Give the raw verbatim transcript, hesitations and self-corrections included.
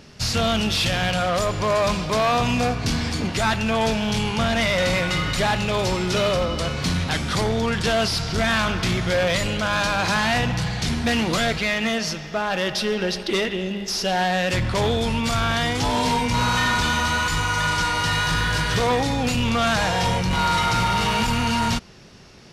Sunshine up above, got no money, got no love. A cold dust ground deeper in my hide. Been working his body till it's dead inside. A cold mine, cold mine, cold mine.